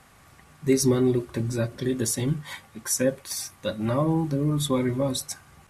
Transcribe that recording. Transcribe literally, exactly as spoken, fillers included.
These men looked exactly the same, except that now the roles were reversed.